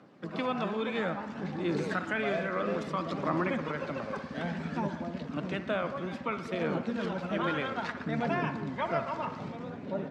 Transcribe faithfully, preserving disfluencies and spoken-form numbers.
ಪ್ರತಿಯೊಂದು ಊರಿಗೆ ಈ ಸರ್ಕಾರಿ ಯೋಜನೆಗಳನ್ನು ಮುಟ್ಟಿಸುವಂಥ ಪ್ರಾಮಾಣಿಕ ಪ್ರಯತ್ನ ಮಾಡೋದು. ಅತ್ಯಂತ ಪ್ರಿನ್ಸಿಪಲ್ ಎಮ್ ಎಲ್ ಎ